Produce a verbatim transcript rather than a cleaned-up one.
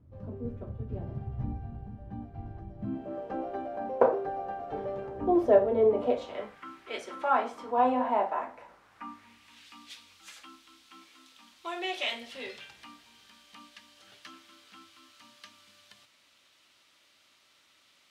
它不是转就掉了。Also, when in the kitchen, it's advised to wear your hair back. Why make it in the food?